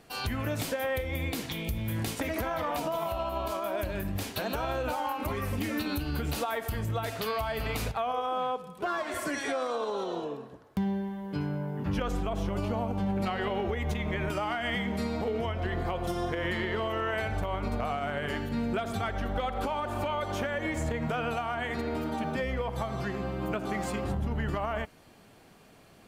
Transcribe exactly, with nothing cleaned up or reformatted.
You to stay, take her on board, and along with you, cause life is like riding a bicycle. You just lost your job, now you're waiting in line, wondering how to pay your rent on time. Last night you got caught for chasing the light. Today you're hungry, nothing seems to be right.